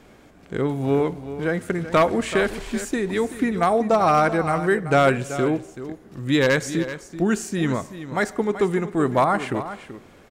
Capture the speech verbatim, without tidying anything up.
Eu vou já enfrentar o chefe, que seria o final da área, na verdade, se eu viesse por cima. Mas como eu tô vindo por baixo,